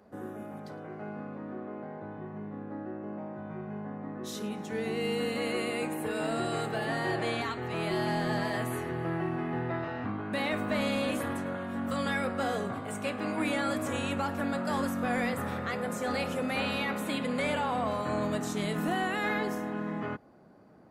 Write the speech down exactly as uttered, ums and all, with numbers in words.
She drinks over the obvious, barefaced, vulnerable, escaping reality, biochemical whispers, unconcealed, inhumane, I'm receiving it all with shivers.